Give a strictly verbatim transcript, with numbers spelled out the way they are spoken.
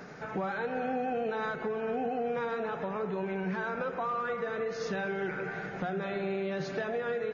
وأنا كنا نقعد منها مقاعد للسمع فمن يستمع